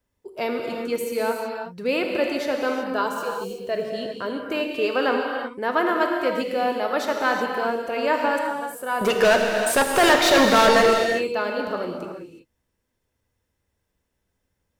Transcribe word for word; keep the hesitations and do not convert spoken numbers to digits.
M इत्यस्य द्वे प्रतिशतं दास्यति तर्हि अन्ते केवलं नवनवत्यधिक नवशताधिक त्रयः सहस्राधिक सप्तलक्षं डालर् इत्येतानि भवन्ति।